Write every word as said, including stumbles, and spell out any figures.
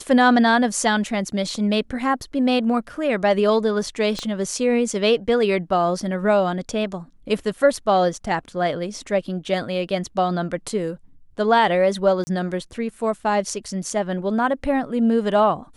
phenomenon of sound transmission may perhaps be made more clear by the old illustration of a series of eight billiard balls in a row on a table. If the first ball is tapped lightly, striking gently against ball number two, the latter, as well as numbers three, four, five, six, and seven, will not apparently move at all.